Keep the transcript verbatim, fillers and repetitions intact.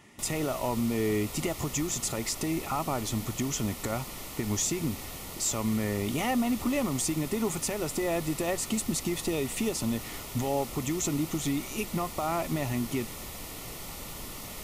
taler om øh, de der producer-tricks, det arbejde, som producerne gør ved musikken, som øh, ja, manipulerer med musikken. Og det, du fortæller os, det er, at der er et skismeskift her i firserne, hvor produceren lige pludselig ikke nok bare med, at han giver